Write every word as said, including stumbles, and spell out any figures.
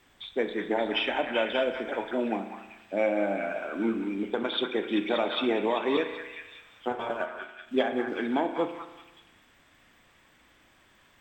استاذ ذهاب الشعب لا زالت الحكومه متمسكه في كراسيها الواهيه. ف يعني الموقف